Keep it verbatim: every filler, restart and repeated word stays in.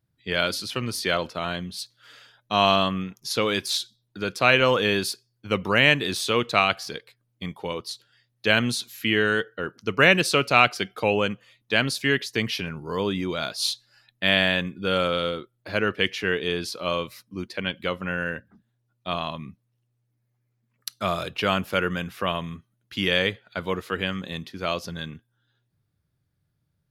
Yeah, this is from the Seattle Times. Um, so it's the title is "The Brand is So Toxic," in quotes. Dems fear, or the brand is so toxic, colon, Dems fear extinction in rural U S. And the header picture is of Lieutenant Governor um, uh, John Fetterman from P A. I voted for him in two thousand